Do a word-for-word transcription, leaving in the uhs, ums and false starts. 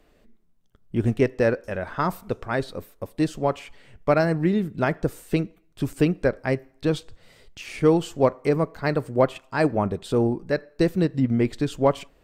You can get that at a half the price of, of this watch, but I really like to think to think that I just chose whatever kind of watch I wanted. So that definitely makes this watch